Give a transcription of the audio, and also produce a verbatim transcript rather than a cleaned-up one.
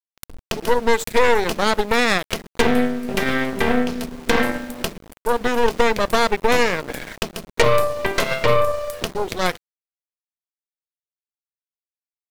Little Miss Terry, Bobby Mack. We're going to do a little thing by Bobby Bland. Goes like